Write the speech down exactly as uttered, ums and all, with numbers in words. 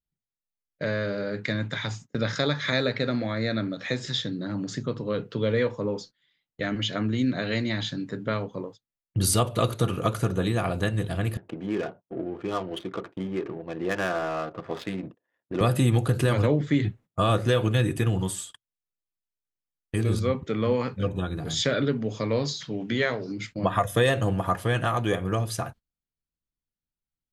آآ كانت تحس تدخّلك حالة كده معيّنة، ما تحسّش إنها موسيقى تغ تجارية وخلاص، يعني مش عاملين أغاني عشان تتباع وخلاص. بالضبط، أكتر أكتر دليل على ده إن الأغاني كانت كبيرة، وفيها موسيقى كتير ومليانة تفاصيل، دلوقتي ممكن تلاقي أغنية متعوب فيها. آه، تلاقي أغنية دقيقتين ونُص، إيه الهزار بالضبط، اللي هو الهزار ده يا جدعان؟ شقلب وخلاص وبيع ومش هُم مهم. حرفيًا هُم حرفيًا قعدوا يعملوها في ساعتين.